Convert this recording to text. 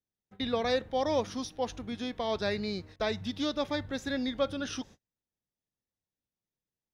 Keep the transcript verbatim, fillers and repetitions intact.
এই লড়াইয়ের পরও সুস্পষ্ট বিজয়ী পাওয়া যায়নি। তাই দ্বিতীয় দফায় প্রেসিডেন্ট নির্বাচনে